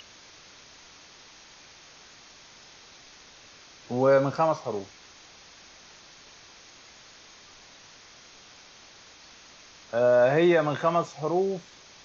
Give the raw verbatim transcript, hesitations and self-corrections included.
ومن خمس حروف. آه هي من خمس حروف